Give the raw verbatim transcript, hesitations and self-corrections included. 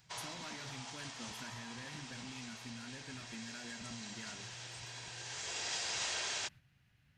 Realizó varios encuentros de ajedrez en Berlín a finales de la Primera Guerra Mundial.